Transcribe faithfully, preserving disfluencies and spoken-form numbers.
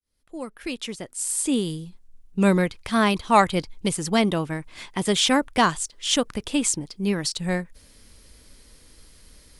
"Poor creatures at sea," murmured kind-hearted Missus Wendover, as a sharp gust shook the casement nearest to her.